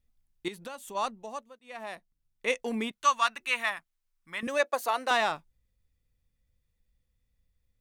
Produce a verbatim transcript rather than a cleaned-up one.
ਇਸ ਦਾ ਸੁਆਦ ਬਹੁਤ ਵਧੀਆ ਹੈ। ਇਹ ਉਮੀਦ ਤੋਂ ਵਧ ਕੇ ਹੈ, ਮੈਨੂੰ ਇਹ ਪਸੰਦ ਆਇਆ।